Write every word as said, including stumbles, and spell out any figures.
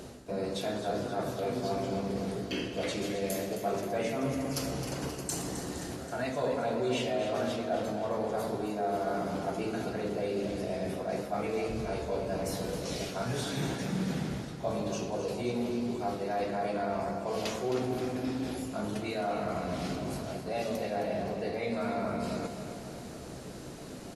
Change that after to achieve the qualification. And I hope and I wish uh, honestly that tomorrow will be a, a big and great day uh, for my family. I hope that fans coming to support the team, to have the arena almost full, and to be uh, at the end of the, of the game. Uh,